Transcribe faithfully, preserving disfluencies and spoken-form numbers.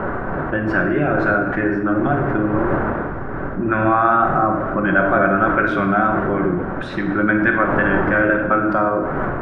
Pensaría, o sea, que es normal que uno no va a poner a pagar a una persona por simplemente por tener que haber faltado